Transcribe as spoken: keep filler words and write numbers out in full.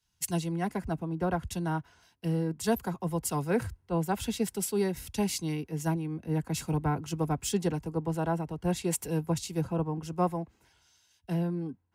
na ziemniakach, na pomidorach czy na y, drzewkach owocowych, to zawsze się stosuje wcześniej, zanim jakaś choroba grzybowa przyjdzie, dlatego bo zaraza to też jest y, właściwie chorobą grzybową. Ym,